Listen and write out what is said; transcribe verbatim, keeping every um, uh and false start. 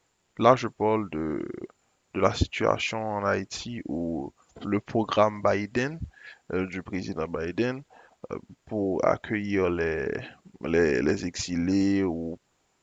Là, je parle de, de la situation en Haïti où le programme Biden, euh, du président Biden, euh, pour accueillir les, les, les exilés ou